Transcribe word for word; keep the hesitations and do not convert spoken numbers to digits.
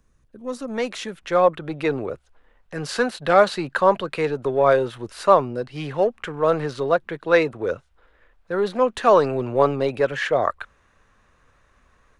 It was a makeshift job to begin with, and since Darcy complicated the wires with some that he hoped to run his electric lathe with, there is no telling when one may get a shock.